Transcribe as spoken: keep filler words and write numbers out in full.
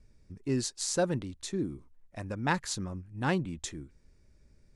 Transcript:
is seventy-two and the maximum ninety-two.